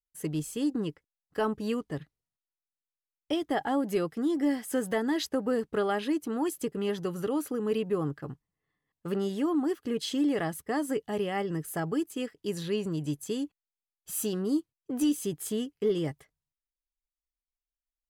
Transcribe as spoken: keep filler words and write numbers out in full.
Собеседник — компьютер. Эта аудиокнига создана, чтобы проложить мостик между взрослым и ребенком. В нее мы включили рассказы о реальных событиях из жизни детей семи-десяти лет.